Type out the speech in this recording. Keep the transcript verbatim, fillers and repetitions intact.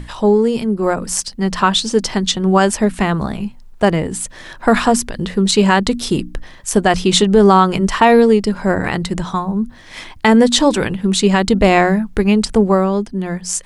Wholly engrossed, Natasha's attention was her family, that is, her husband, whom she had to keep so that he should belong entirely to her and to the home, and the children whom she had to bear, bring into the world, nurse,